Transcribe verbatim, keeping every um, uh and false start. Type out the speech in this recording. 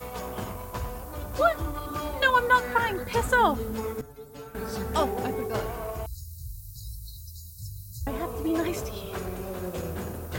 What? No, I'm not crying. Piss off. Oh, I forgot. I have to be nice to you.